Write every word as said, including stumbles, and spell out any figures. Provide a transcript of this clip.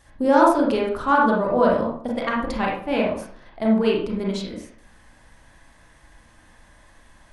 We also give cod liver oil if the appetite fails and weight diminishes.